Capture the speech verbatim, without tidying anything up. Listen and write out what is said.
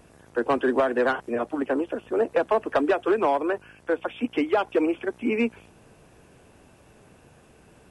per quanto riguarda i reati nella pubblica amministrazione, e ha proprio cambiato le norme per far sì che gli atti amministrativi